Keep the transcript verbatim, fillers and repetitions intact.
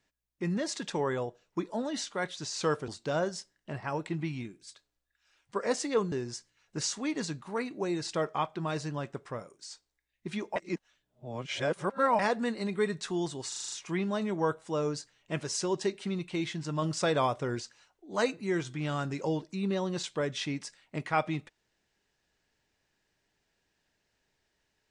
In this tutorial, we only scratch the surface of what it does and how it can be used. For S E O news, the suite is a great way to start optimizing like the pros. If you admin integrated tools will streamline your workflows and facilitate communications among site authors light years beyond the old emailing of spreadsheets and copying